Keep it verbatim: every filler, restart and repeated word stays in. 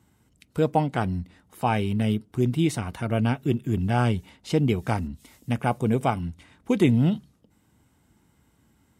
เพื่อป้องกันไฟในพื้นที่สาธารณะอื่นๆได้เช่นเดียวกันนะครับคุณผู้ฟังพูดถึง